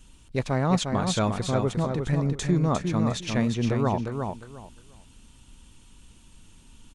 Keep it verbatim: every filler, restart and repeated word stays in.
Yet I asked myself if I was not depending too much on this change in the rock.